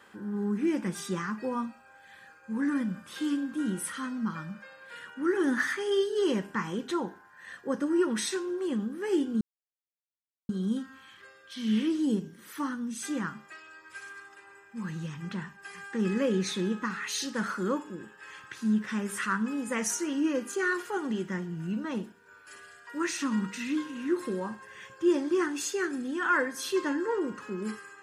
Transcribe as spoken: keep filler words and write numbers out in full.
五月的霞光，无论天地苍茫，无论黑夜白昼，我都用生命为你你指引方向。我沿着被泪水打湿的河谷，劈开藏匿在岁月夹缝里的愚昧，我手执渔火，点亮向你而去的路途。